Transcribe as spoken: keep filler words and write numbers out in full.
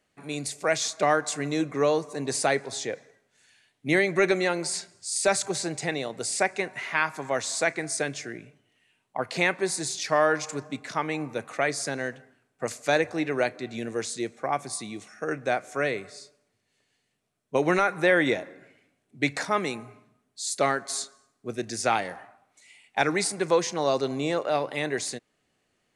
means fresh starts, renewed growth, and discipleship. Nearing Brigham Young's sesquicentennial, the second half of our second century, our campus is charged with becoming the Christ-centered, prophetically directed University of Prophecy. You've heard that phrase. But we're not there yet. Becoming starts with a desire. At a recent devotional, Elder Neil L. Anderson